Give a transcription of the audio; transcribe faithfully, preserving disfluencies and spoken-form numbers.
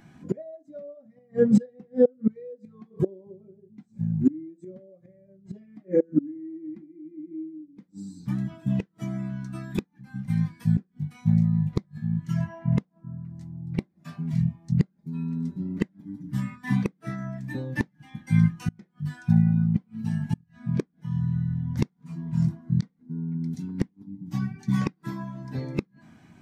Raise your hands and raise your voice. Raise your hands and raise.